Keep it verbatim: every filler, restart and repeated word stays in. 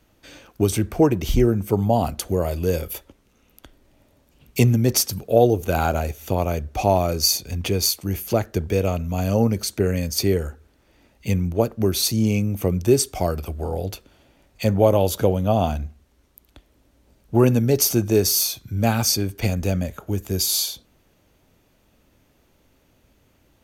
was reported here in Vermont, where I live. In the midst of all of that, I thought I'd pause and just reflect a bit on my own experience here, in what we're seeing from this part of the world and what all's going on. We're in the midst of this massive pandemic with this